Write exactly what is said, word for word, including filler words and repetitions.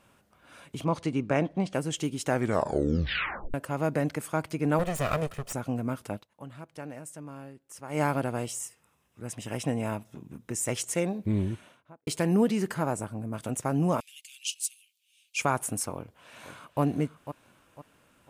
Ich mochte die Band nicht, also stieg ich da wieder auf. Eine Coverband gefragt, die genau diese Ami-Club-Sachen gemacht hat. Und hab dann erst einmal zwei Jahre, da war ich, lass mich rechnen, ja, bis sechzehn, mhm. habe ich dann nur diese Coversachen gemacht. Und zwar nur amerikanischen Soul, schwarzen Soul. Und mit...